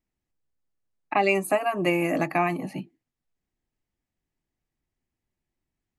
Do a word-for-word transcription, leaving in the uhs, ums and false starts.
Al Instagram de de la cabaña, sí.